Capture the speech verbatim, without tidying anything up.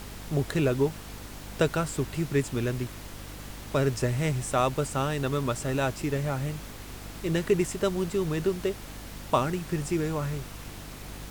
मूंखे लॻो त का सुठी फ़्रिज मिलंदी, पर जंहिं हिसाब सां इन में मसइला अची रहिया आहिनि, इन खे ॾिसी त मुंहिंजी उमेदुनि ते पाणी फिरजी वियो आहे।